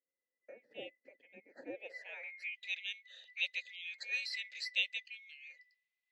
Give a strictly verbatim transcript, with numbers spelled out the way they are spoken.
Ecco, come dicevo, sono centri di tecnologia e sempre stata con noi.